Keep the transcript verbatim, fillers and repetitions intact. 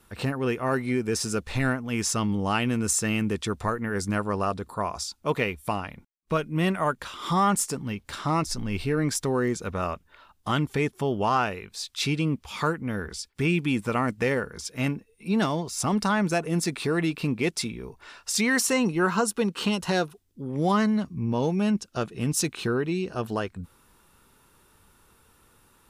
I can't really argue. This is apparently some line in the sand that your partner is never allowed to cross. Okay, fine. But men are constantly, constantly hearing stories about unfaithful wives, cheating partners, babies that aren't theirs. And, you know, sometimes that insecurity can get to you. So you're saying your husband can't have one moment of insecurity of like,